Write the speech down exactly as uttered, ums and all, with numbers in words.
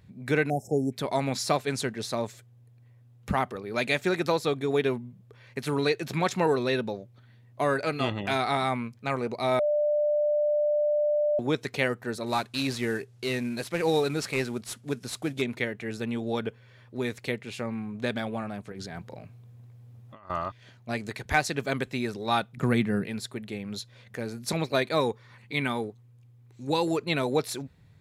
good enough for you to almost self-insert yourself properly. Like I feel like it's also a good way to. It's a relate. It's much more relatable, or uh, no, mm-hmm. uh, um, not relatable. Uh, with the characters a lot easier in, especially well, in this case with with the Squid Game characters than you would with characters from Dead Man one oh nine, for example. Uh-huh. Like the capacity of empathy is a lot greater in Squid Games because it's almost like, oh, you know, what would you know what's